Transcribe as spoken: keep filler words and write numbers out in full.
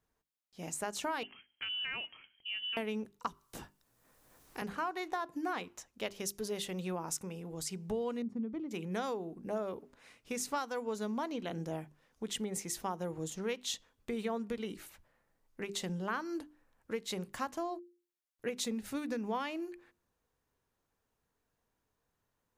Yes, that's right. Staring up. And how did that knight get his position, you ask me? Was he born into nobility? No, no. His father was a moneylender, which means his father was rich beyond belief. Rich in land, rich in cattle, rich in food and wine.